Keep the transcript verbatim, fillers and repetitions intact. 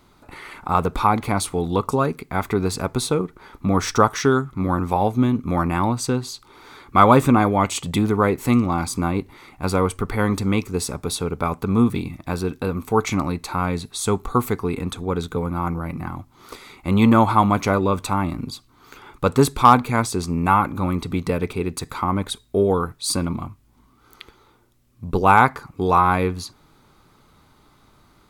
Uh, the podcast will look like after this episode. More structure, more involvement, more analysis. My wife and I watched Do the Right Thing last night as I was preparing to make this episode about the movie, as it unfortunately ties so perfectly into what is going on right now. And you know how much I love tie-ins. But this podcast is not going to be dedicated to comics or cinema. Black Lives